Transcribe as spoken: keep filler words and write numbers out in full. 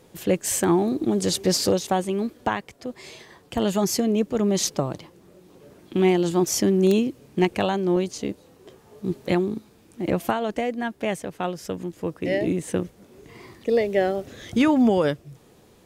Reflexão, onde as pessoas fazem um pacto que elas vão se unir por uma história. Elas vão se unir naquela noite. É um, eu falo até na peça, eu falo sobre um pouco é? isso. Que legal. E o humor?